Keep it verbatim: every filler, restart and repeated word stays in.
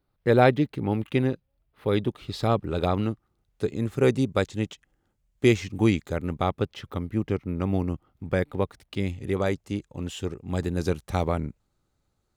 علاجٕکۍ مُمکِنہٕ فٲیدُک حساب لگاونہٕ تہٕ انفرادی بچنٕچ پیشن گوئی کرنہٕ باپتھ چھِ کمپیوٹر نمونہٕ بیک وقت کینٛہہ رِوایتی عُنصر مدنظر تھاوان۔